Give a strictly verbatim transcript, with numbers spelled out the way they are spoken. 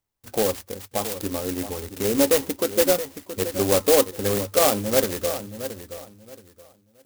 koostöös Baskimaa ülikooli keemiatehnikutega, et luua tootele unikaalne värvikaan.